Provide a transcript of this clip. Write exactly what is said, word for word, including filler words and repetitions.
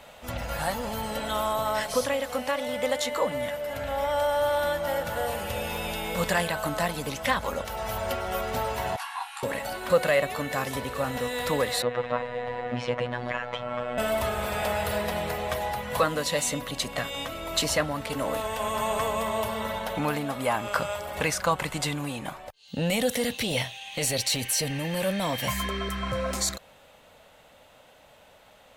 Potrai raccontargli della cicogna. Potrai raccontargli del cavolo. Oppure potrai raccontargli di quando tu e il suo papà vi siete innamorati. Quando c'è semplicità, ci siamo anche noi. Mulino Bianco, riscopriti genuino. Neroterapia, esercizio numero nove.